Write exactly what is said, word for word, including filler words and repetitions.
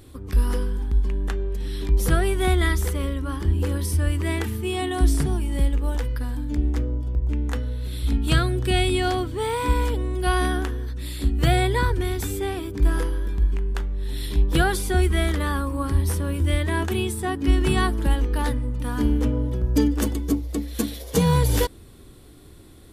Soy de la selva, yo soy del cielo, soy del volcán. Y aunque yo venga de la meseta, yo soy del agua, soy de la brisa que viaja al cantar.